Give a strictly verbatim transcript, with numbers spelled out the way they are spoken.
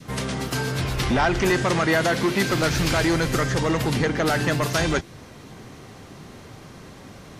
लाल किले पर मर्यादा टूटी, प्रदर्शनकारियों ने सुरक्षा बलों को घेर कर लाठियां बरसाई।